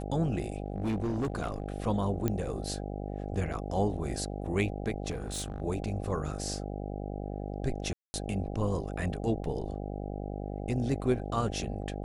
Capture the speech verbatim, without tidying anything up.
If only we will look out from our windows, there are always great pictures waiting for us. Pictures in pearl and opal, in liquid argent